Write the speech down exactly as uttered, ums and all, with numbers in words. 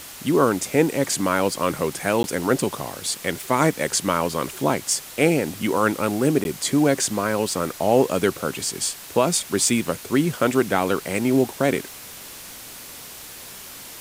You earn ten x miles on hotels and rental cars, and five x miles on flights, and you earn unlimited two x miles on all other purchases. Plus, receive a three hundred dollars annual credit